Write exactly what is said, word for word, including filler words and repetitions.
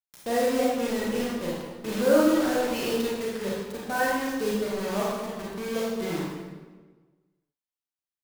Buried in Newton, the building of the age of the cliff, the finest state in the rock of the pool of doom.